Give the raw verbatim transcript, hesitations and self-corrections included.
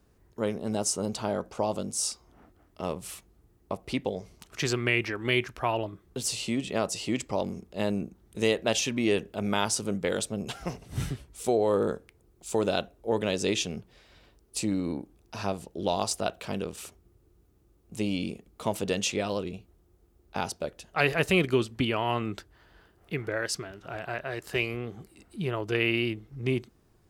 right? And that's the entire province of of people. Which is a major, major problem. It's a huge, yeah, it's a huge problem. And they, that should be a, a massive embarrassment for for that organization to have lost that kind of the confidentiality aspect. I, I think it goes beyond embarrassment. I, I, I think, you know, they need